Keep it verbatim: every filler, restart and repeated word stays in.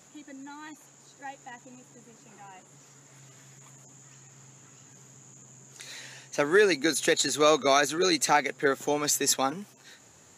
Keep a nice straight back in this position, guys. So really good stretch as well, guys. Really target piriformis, this one.